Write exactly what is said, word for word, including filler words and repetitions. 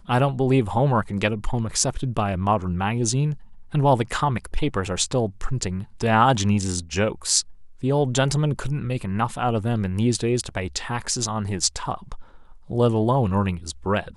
I don't believe Homer can get a poem accepted by a modern magazine, and while the comic papers are still printing Diogenes' jokes, the old gentleman couldn't make enough out of them in these days to pay taxes on his tub, let alone earning his bread.